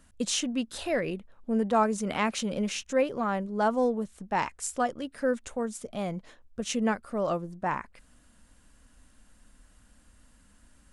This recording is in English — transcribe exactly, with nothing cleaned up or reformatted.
It should be carried, when the dog is in action, in a straight line level with the back, slightly curved towards the end, but should not curl over the back.